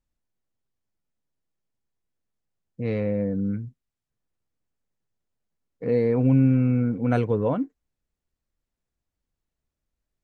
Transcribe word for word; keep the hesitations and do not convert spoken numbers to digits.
Em, eh, un, un algodón.